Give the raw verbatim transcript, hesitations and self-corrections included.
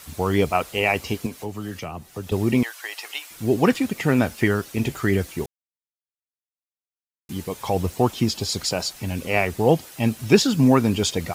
worry about A I taking over your job or diluting your creativity? Well, what if you could turn that fear into creative fuel? Ebook called The Four Keys to Success in an A I World. And this is more than just a guide.